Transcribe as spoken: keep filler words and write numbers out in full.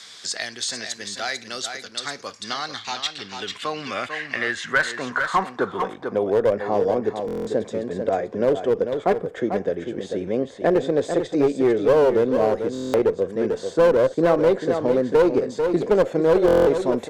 Anderson has been diagnosed with a type of non-Hodgkin lymphoma and is resting comfortably. No word on how long it's been since he's been diagnosed or the type of treatment that he's receiving. Anderson is sixty-eight years old, and while he's native of Minnesota, he now makes his home in Vegas. He's been a familiar face on T